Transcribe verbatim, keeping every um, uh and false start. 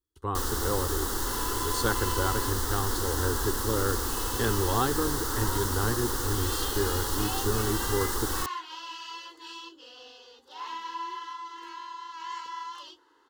responsibility. The Second Vatican Council has declared, enlivened and united in His Spirit, we journey towards the